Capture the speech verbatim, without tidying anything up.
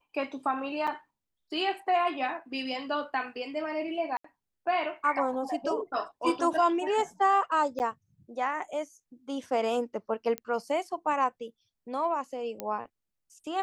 que tu familia sí esté allá viviendo también de manera ilegal, pero... Ah, bueno, si tu, si tu familia está allá, ya es diferente, porque el proceso para ti no va a ser igual. Siempre